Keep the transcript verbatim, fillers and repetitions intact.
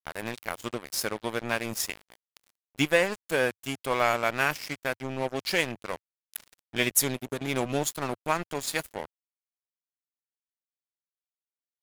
nel caso dovessero governare insieme. Die Welt titola la nascita di un nuovo centro. Le elezioni di Berlino mostrano quanto sia forte